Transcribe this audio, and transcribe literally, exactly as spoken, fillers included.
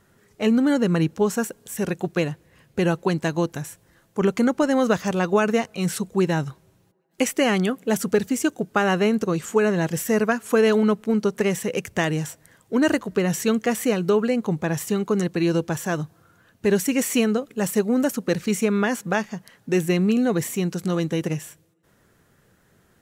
El número de mariposas se recupera, pero a cuentagotas, por lo que no podemos bajar la guardia en su cuidado. Este año, la superficie ocupada dentro y fuera de la reserva fue de uno punto trece hectáreas, una recuperación casi al doble en comparación con el periodo pasado, pero sigue siendo la segunda superficie más baja desde mil novecientos noventa y tres.